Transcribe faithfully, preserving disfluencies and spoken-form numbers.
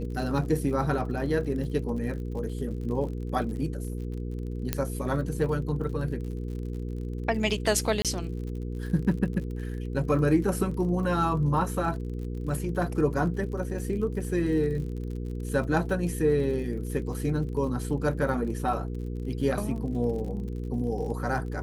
Además que si vas a la playa tienes que comer, por ejemplo, palmeritas. Y esas solamente se pueden comprar con efectivo. ¿Palmeritas cuáles son? Las palmeritas son como unas masas, masitas crocantes, por así decirlo, que se, se aplastan y se, se cocinan con azúcar caramelizada. Y queda así Oh, como, como hojarasca.